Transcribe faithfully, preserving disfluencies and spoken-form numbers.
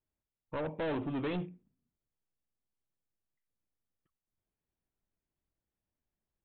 Fala, Paulo, tudo bem?